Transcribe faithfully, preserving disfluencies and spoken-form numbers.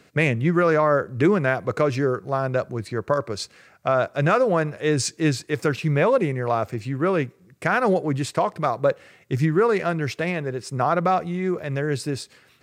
man, you really are doing that because you're lined up with your purpose. Uh, another one is, is if there's humility in your life, if you really kind of what we just talked about, but if you really understand that it's not about you and there is this